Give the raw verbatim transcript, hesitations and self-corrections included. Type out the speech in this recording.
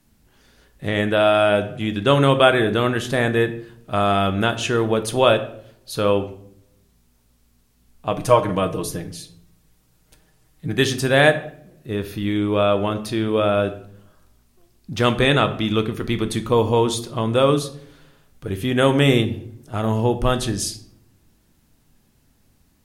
And uh, you either don't know about it or don't understand it. Uh, I'm not sure what's what. So I'll be talking about those things. In addition to that, if you uh, want to uh, jump in, I'll be looking for people to co-host on those. But if you know me, I don't hold punches.